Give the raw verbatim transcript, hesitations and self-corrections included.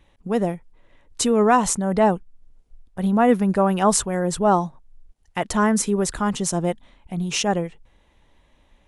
Whither? To Arras, no doubt. But he might have been going elsewhere as well. At times he was conscious of it, and he shuddered.